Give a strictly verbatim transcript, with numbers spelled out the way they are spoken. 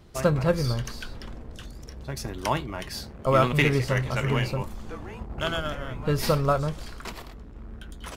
Extended heavy mags. I say light mags. Oh well, I can give you some. I can give you some. No, no, no, no. Here's some light mags.